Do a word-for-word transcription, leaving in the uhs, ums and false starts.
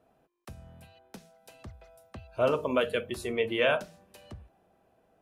Halo pembaca P C Media,